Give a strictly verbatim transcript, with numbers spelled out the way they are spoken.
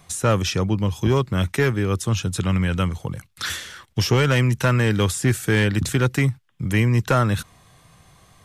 סע ושיעבוד מלכויות, מעכב ויהי רצון שיצילנו מידם וכו'. הוא שואל האם ניתן להוסיף לתפילתי, ואם ניתן,